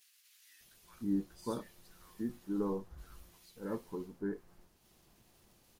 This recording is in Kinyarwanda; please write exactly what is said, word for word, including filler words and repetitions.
yitwa Sweet Love yarakozwe.